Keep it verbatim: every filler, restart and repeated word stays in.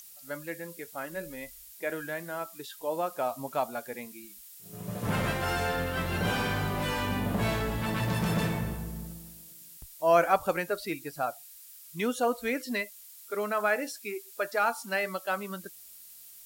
Wimbledon के final में Carolina Pliskova का मुकाबला करेंगी। और अब खबरें तफसील के साथ। न्यू साउथ वेल्स ने कोरोना वायरस के पचास नए मकामी